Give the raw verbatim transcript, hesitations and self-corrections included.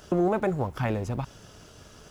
มึงไม่เป็นห่วงใครเลยใช่ปะ